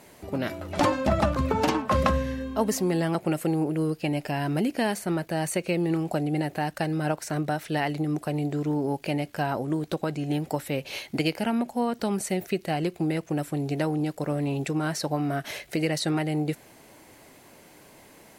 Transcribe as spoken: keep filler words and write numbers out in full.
kuna au bismillah nga kuna funi ulu keneka malika samata seke minun ko niminata kan Maroc samba fla alini mukani nduru o keneka ulu toko dilin ko fe dege karamako tom sen fitali kume kuna funi ndaw nye koroni juma sokoma Fédération Malienne